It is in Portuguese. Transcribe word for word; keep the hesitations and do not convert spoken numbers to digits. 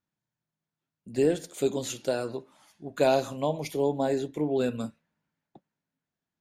Desde que foi consertado, o carro não mostrou mais o problema.